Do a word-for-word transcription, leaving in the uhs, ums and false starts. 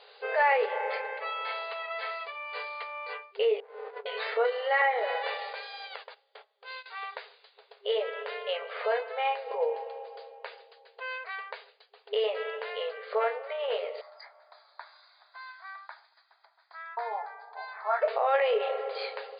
Kite is for lion. In in for mango. In in for nest. O for orange.